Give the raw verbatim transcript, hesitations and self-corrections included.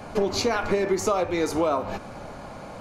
Chap here beside me as well.